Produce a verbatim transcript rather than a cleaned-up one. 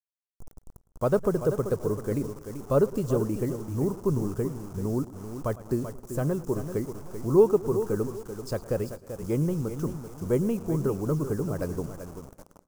பதப்படுத்தப்பட்ட பொருட்களில் பருத்தி ஜவுளிகள், நூற்பு நூல்கள், நூல், பட்டு, சணல் பொருட்கள், உலோகப் பொருட்களும், சர்க்கரை, எண்ணெய் மற்றும் வெண்ணெய் போன்ற உணவுகளும் அடங்கும்.